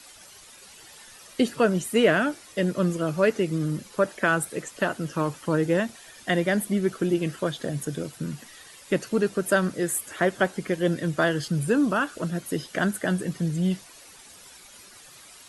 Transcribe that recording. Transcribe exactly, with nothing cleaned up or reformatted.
Ich freue mich sehr, in unserer heutigen Podcast-Experten-Talk-Folge eine ganz liebe Kollegin vorstellen zu dürfen. Gertrude Kutzam ist Heilpraktikerin im bayerischen Simbach und hat sich ganz, ganz intensiv